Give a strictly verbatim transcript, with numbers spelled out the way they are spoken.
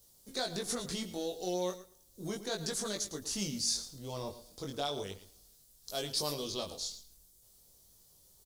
we've got different people, or we've got different expertise, if you want to put it that way, at each one of those levels.